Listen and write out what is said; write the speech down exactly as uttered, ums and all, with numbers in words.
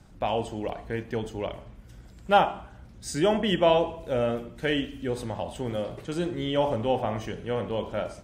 包出来，可以丢出来。那使用 B 包，呃，可以有什么好处呢？就是你有很多 function，有很多的 class，